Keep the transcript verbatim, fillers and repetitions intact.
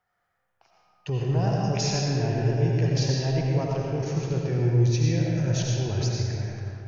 Tornà al Seminari de Vic a ensenyar-hi quatre cursos de teologia escolàstica.